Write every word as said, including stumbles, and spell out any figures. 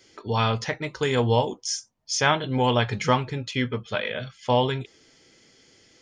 while technically a waltz, sounded more like a drunken tuba player falling